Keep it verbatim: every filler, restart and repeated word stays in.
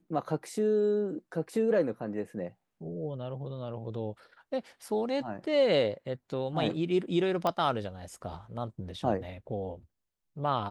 まあ、隔週、隔週ぐらいの感じですね。おお、なるほど、なるほど。で、それっはい。て、えっと、まあ、い、はい。いろいろいろいろパターンあるじゃないですか。なんて言うんでしょはい。うね。こう、まあ、